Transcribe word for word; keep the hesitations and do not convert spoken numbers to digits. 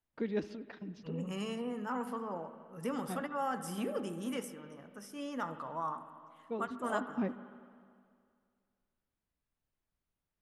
クリアする感じとか。ええ、なるほど。でもはい。それは自由でいいですよね。私なんかは、そうです割となんか、かはい。